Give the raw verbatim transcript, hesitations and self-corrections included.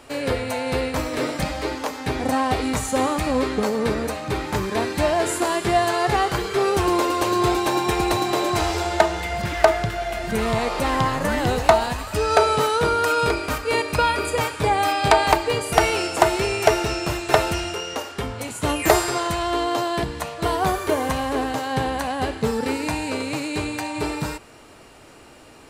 Ra iso ngukur kurang kesadaranku. Kekarepanku yen pancen dadi siji, iso kumat lambat turi.